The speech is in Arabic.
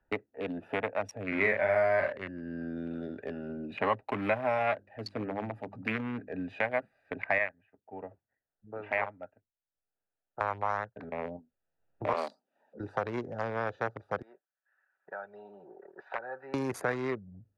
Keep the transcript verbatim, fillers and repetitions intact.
أ الفرقة سيئة، ال الشباب كلّها تحس إن هُم فاقدين الشغف في الحياة مش في الكورة، في الحياة بالضبط. عامةً. أنا معاك. اللي هو آه. بُص، الفريق يعني أنا شايف الفريق يعني السنة دي سيء